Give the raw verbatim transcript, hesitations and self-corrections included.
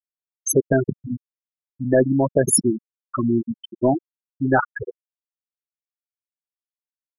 C'est un rythme, une alimentation, comme on dit souvent, une artère.